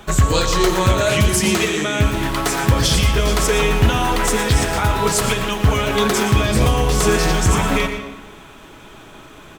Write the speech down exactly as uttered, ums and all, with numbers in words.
What you wanna beauty in man, but she don't say nothing. I would split the world into like Moses just to get